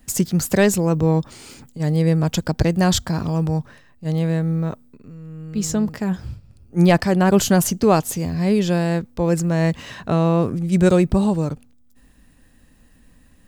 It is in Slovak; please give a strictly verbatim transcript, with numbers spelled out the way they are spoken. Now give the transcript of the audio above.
cítim stres, lebo ja neviem, ma čaká prednáška, alebo ja neviem... Písomka. Nejaká náročná situácia, hej, že povedzme uh, výberový pohovor.